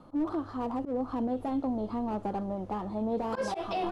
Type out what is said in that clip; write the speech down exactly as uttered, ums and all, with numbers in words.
คุณลูกค้าคะถ้าคุณลูกค้าไม่แจ้งตรงนี้ทางเราจะดำเนินการให้ไม่ได้นะคะ